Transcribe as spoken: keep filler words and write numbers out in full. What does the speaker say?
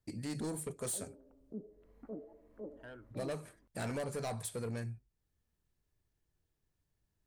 ليه دور في القصه. حلو. بالك يعني مره تلعب بسبايدر مان،